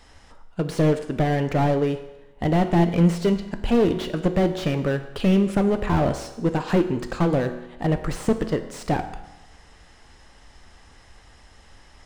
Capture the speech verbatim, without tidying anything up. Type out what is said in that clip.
observed the Baron dryly, and at that instant a page of the bedchamber came from the palace with a heightened colour and a precipitate step.